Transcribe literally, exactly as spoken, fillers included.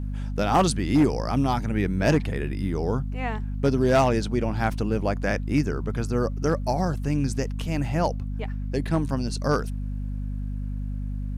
then I'll just be Eeyore. I'm not going to be a medicated Eeyore. Yeah. But the reality is we don't have to live like that either, because there there are things that can help. Yeah. That come from this earth.